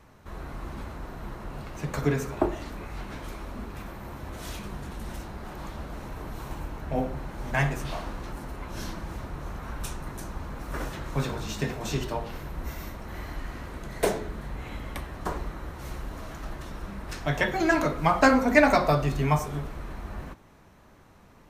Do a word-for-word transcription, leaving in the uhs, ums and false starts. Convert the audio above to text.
せっかくですからね。お、いないんですか？ほじほじしてほしい人。あ、逆になんか全く書けなかったっていう人います？